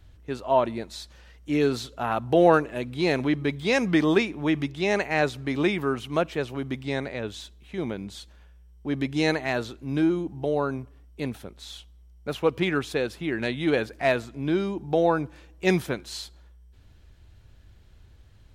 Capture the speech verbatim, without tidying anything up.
his audience, is uh, born again. We begin belie- we begin as believers much as we begin as humans. We begin as newborn infants. That's what Peter says here. Now you as, as newborn infants.